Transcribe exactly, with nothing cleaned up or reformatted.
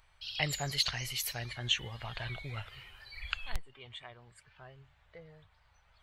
einundzwanzig Uhr dreißig, zweiundzwanzig Uhr war dann Ruhe. Also die Entscheidung ist gefallen. Der